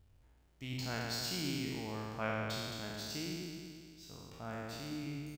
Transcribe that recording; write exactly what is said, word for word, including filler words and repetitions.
b times t or pi over two times t. So pi t